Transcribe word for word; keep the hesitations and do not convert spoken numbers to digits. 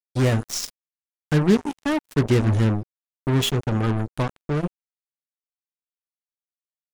Yes, I really have forgiven him, Purushottam murmured thoughtfully.